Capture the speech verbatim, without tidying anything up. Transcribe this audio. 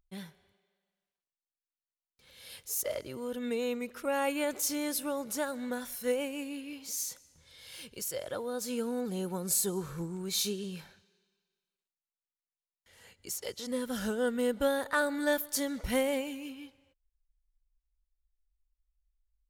Said you would've made me cry and tears rolled down my face. You said I was the only one, so who is she? You said you never hurt me, but I'm left in pain.